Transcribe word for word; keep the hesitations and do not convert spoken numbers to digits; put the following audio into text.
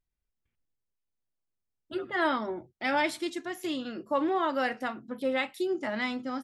Então, eu acho que, tipo assim, como agora tá. Porque já é quinta, né? Então,